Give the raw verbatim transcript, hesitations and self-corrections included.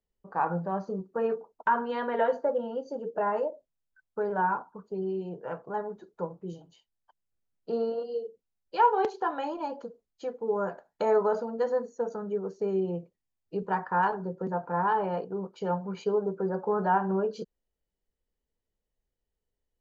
Cabo. Então, assim, foi a minha melhor experiência de praia, foi lá, porque é- lá é muito top, gente. E, e à noite também, né? Que, tipo, é, eu gosto muito dessa sensação de você ir pra casa depois da praia, e tirar um cochilo, depois acordar à noite.